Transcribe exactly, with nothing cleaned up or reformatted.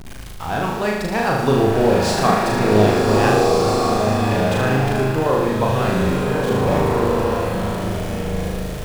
I don't like to have little boys talk to me like that. And turning to the doorway behind me.